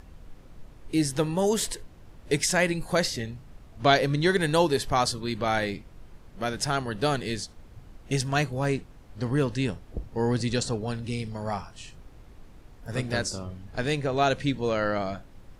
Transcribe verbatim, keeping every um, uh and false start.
is the most exciting question. By I mean, you're gonna know this possibly by by the time we're done. Is is Mike White the real deal, or was he just a one game mirage? I think that's. I think a lot of people are uh,